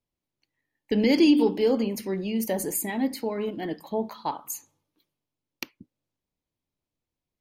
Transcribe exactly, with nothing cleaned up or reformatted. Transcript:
The medieval buildings were used as a sanatorium and a kolkhoz.